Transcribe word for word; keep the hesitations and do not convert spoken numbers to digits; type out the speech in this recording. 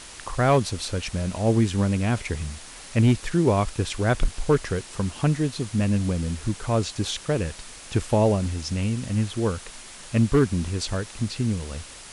crowds of such men always running after him, and he threw off this rapid portrait from hundreds of men and women who caused discredit to fall on his name and his work, and burdened his heart continually.